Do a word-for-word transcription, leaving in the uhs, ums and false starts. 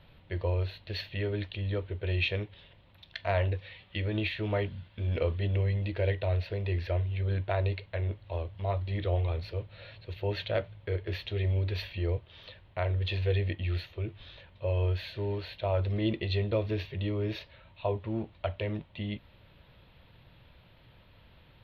because this fear will kill your preparation. And even if you might uh, be knowing the correct answer in the exam, you will panic and uh, mark the wrong answer. So first step uh, is to remove this fear, and which is very useful. Uh, so start the main agenda of this video is how to attempt the